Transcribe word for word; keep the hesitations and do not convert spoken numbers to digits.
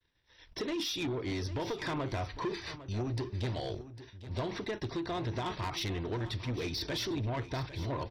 Today's shiur is Bava Kama Daf Kuf Yud Gimel. Don't forget to click on the Daf option in order to view a specially marked Daf tomorrow.